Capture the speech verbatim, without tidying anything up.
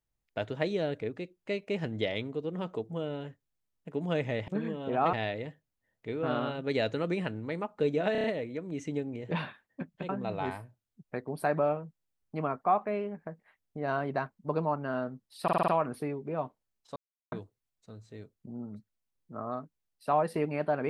Tại tôi thấy ờ, kiểu cái cái cái hình dạng của tụi nó cũng ờ, nó cũng hơi hề cũng Thì ờ, hơi đó. hề á, kiểu ờ, ờ, bây giờ tụi nó biến thành máy móc cơ giới ấy, giống như siêu nhân vậy, thấy cũng là thì, lạ. thì cũng cyber, nhưng mà có cái ờ, gì ta, Pokemon uh, Sword and Shield biết không? Son siêu, son siêu. Ừ. Đó, soi siêu nghe tên là biết